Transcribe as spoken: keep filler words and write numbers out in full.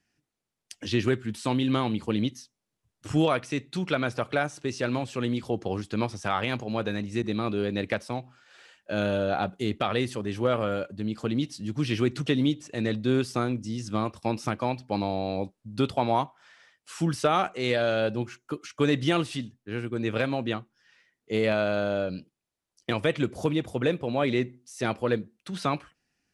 j'ai joué plus de cent mille mains en micro-limite pour axer toute la masterclass spécialement sur les micros. Pour justement, ça ne sert à rien pour moi d'analyser des mains de N L quatre cents euh, et parler sur des joueurs euh, de micro-limites. Du coup, j'ai joué toutes les limites, N L deux, cinq, dix, vingt, trente, cinquante pendant deux trois mois. Full ça. Et euh, donc, je, je connais bien le fil. Je, je connais vraiment bien. Et, euh, et en fait, le premier problème pour moi, il est, c'est un problème tout simple.